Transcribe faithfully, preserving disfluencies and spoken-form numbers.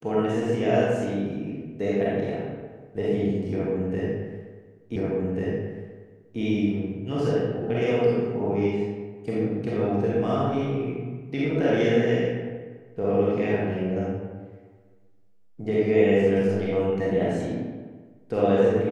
por necesidad sí dejaría, definitivamente, igualmente. Y no sé, buscaría otros hobbies que, me- que me gusten más y disfrutaría de todo lo que gané, ¿verdad? Ya que siempre soñé con tener así todo ese tipo